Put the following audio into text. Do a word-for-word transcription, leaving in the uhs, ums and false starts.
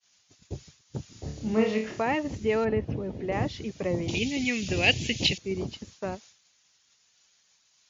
Magic Five сделали свой пляж и провели на нем двадцать четыре часа.